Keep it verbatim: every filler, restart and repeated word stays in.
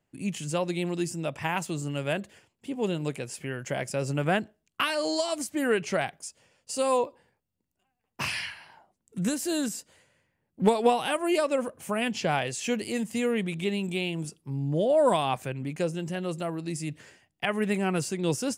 each Zelda game released in the past was an event, people didn't look at Spirit Tracks as an event. I love Spirit Tracks. So this is, well, while every other franchise should, in theory, be getting games more often because Nintendo's now releasing everything on a single system,